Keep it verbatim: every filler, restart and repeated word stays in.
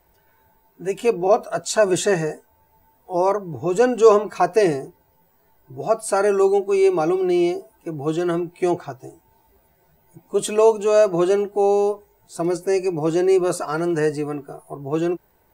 देखिए, बहुत अच्छा विषय है। और भोजन जो हम खाते हैं, बहुत सारे लोगों को ये मालूम नहीं है कि भोजन हम क्यों खाते हैं। कुछ लोग जो है भोजन को समझते हैं कि भोजन ही बस आनंद है जीवन का, और भोजन